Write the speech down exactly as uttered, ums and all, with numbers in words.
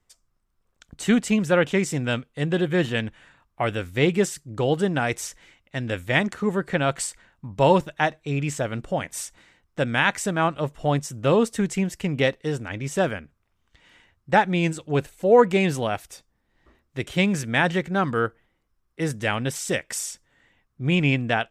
Two teams that are chasing them in the division are the Vegas Golden Knights and the Vancouver Canucks, both at eighty-seven points. The max amount of points those two teams can get is ninety-seven. That means with four games left, the Kings' magic number is down to six, meaning that